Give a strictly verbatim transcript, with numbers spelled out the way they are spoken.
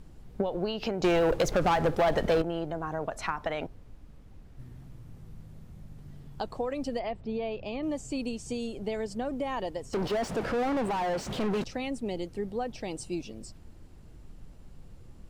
What we can do is provide the blood that they need no matter what's happening. According to the F D A and the C D C, there is no data that suggests the coronavirus can be transmitted through blood transfusions.